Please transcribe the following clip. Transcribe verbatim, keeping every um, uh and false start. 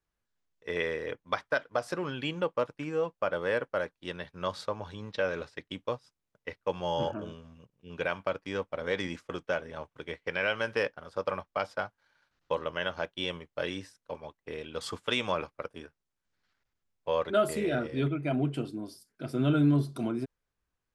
Eh, va a estar, va a ser un lindo partido para ver para quienes no somos hinchas de los equipos. Es como Ajá. un, un gran partido para ver y disfrutar, digamos, porque generalmente a nosotros nos pasa, por lo menos aquí en mi país, como que lo sufrimos a los partidos. No, sí, a- yo Porque, creo que a muchos nos, o sea, no lo mismos, como dices,